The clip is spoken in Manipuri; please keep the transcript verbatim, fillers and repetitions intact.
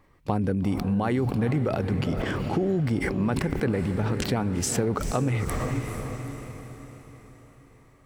ꯄꯥꯟꯗꯝꯗꯤ ꯃꯥꯌꯣꯛꯅꯔꯤꯕ ꯑꯗꯨꯒꯤ ꯈꯨꯎꯒꯤ ꯃꯊꯛꯇ ꯂꯩꯔꯤꯕ ꯍꯛꯆꯥꯡꯒꯤ ꯁꯔꯨꯛ ꯑꯃꯍꯦꯛ